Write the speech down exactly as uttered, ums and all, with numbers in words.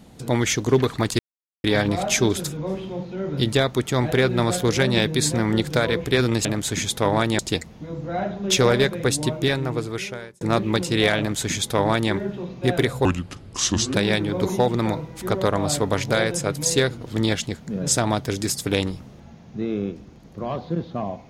с помощью грубых материальных чувств, идя путем преданного служения, описанным в нектаре преданностью существования. Человек постепенно возвышается над материальным существованием и приходит к состоянию духовному, в котором освобождается от всех внешних самоотождествлений.